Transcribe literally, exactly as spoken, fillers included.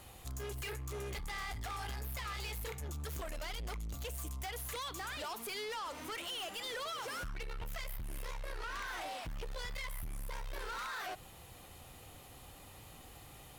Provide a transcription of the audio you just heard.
fjorten, dette er et år, en særlig fjorten. Nå får det være nok, ikke sitt der og så. Nei. La oss til lage vår egen lov. Ja. Bli med på fest, syttende mai. Hipp på den dressen, syttende mai.